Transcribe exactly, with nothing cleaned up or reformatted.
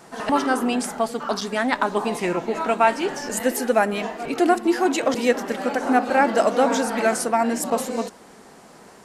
Można zmienić sposób odżywiania albo więcej ruchu wprowadzić? Zdecydowanie. I to nawet nie chodzi o dietę, tylko tak naprawdę o dobrze zbilansowany sposób odżywiania.